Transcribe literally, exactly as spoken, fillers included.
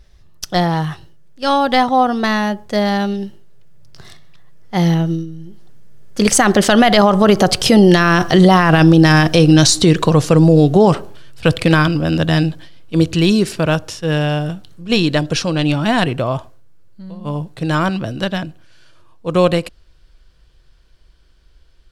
Uh, ja, det har med um, um, till exempel för mig det har varit att kunna lära mina egna styrkor och förmågor för att kunna använda den i mitt liv för att uh, bli den personen jag är idag mm. och kunna använda den. Och då det